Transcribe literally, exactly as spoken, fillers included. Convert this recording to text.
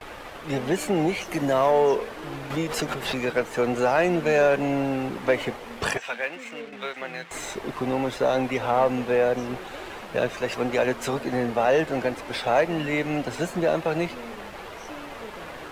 Wir wissen nicht genau, wie zukünftige Generationen sein werden, welche Präferenzen, will man jetzt ökonomisch sagen, die haben werden. Ja, vielleicht wollen die alle zurück in den Wald und ganz bescheiden leben. Das wissen wir einfach nicht.